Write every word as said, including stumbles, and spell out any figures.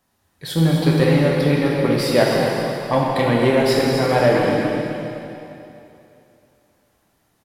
Es un entretenido thriller policíaco, aunque no llega a ser una maravilla.